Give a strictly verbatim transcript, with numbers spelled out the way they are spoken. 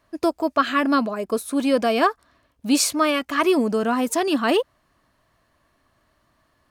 गान्तोकको पाहाडमा भएको सूर्योदय विस्मयकारी हुँदो रहेछ नि है।